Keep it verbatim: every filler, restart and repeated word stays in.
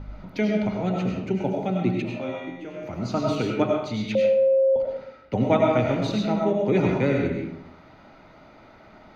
將台灣從中國分裂出去，將粉身碎骨自從。董軍係響新加坡舉行嘅一年。